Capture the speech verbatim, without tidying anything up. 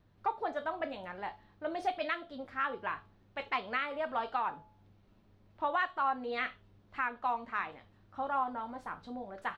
ก็ควรจะต้องเป็นอย่างนั้นแหละแล้วไม่ใช่ไปนั่งกินข้าวอีกล่ะไปแต่งหน้าเรียบร้อยก่อนเพราะว่าตอนนี้ทางกองถ่ายเนี่ยเขารอน้องมาสามชั่วโมงแล้วจ้ะ